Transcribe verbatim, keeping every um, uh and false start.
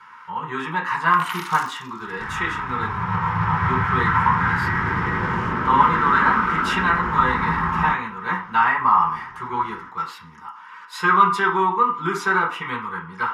어, 요즘에 가장 힙한 친구들의 최신 노래 요플레이 코너였습니다. 더니 노래는 빛이 나는 너에게, 태양의 노래 나의 마음에 두 곡 이어 듣고 왔습니다. 세 번째 곡은 르세라핌의 노래입니다.